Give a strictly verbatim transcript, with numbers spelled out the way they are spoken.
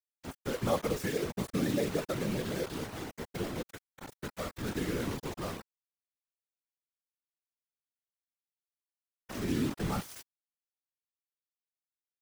No, pero sí, construir la idea también de leerlo. Le llegué de los dos lados. ¿Y qué más?